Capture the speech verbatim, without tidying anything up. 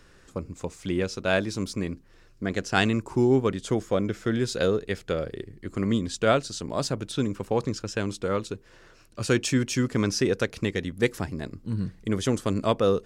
fonden får flere, så der er ligesom sådan en, man kan tegne en kurve, hvor de to fonde følges ad efter økonomiens størrelse, som også har betydning for forskningsreservens størrelse. Og så i tyve tyve kan man se, at der knækker de væk fra hinanden. Mm-hmm. Innovationsfonden opad